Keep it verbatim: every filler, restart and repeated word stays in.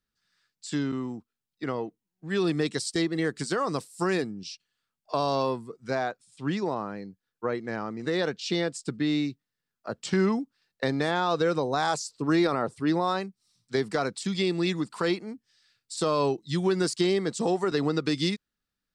to, you know, really make a statement here, because they're on the fringe of that three line right now. I mean, they had a chance to be a two, and now they're the last three on our three line. They've got a two-game lead with Creighton. So you win this game, it's over. They win the Big East.